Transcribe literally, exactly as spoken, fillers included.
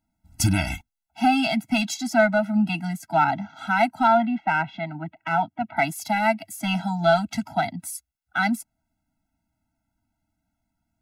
today. Hey, it's Paige DeSorbo from Giggly Squad. High quality fashion without the price tag. Say hello to Quince. I'm